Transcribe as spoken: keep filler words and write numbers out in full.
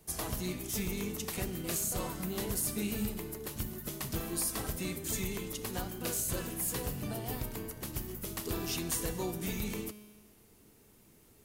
A ty přijď ke mně s ohněm svým, Duchu Svatý, přijď na srdce mé, toužím s tebou být.